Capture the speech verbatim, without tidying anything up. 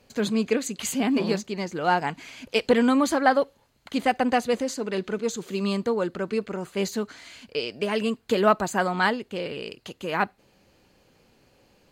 nuestros micros y que sean uh-huh. ellos quienes lo hagan. Eh, pero no hemos hablado quizá tantas veces sobre el propio sufrimiento o el propio proceso eh, de alguien que lo ha pasado mal, que, que, que ha